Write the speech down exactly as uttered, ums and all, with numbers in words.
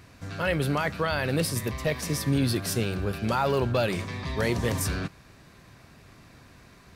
My name is Mike Ryan, and this is the Texas music scene with my little buddy, Ray Benson.